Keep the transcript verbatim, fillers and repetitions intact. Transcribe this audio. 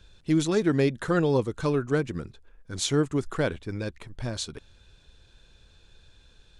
He was later made colonel of a colored regiment and served with credit in that capacity.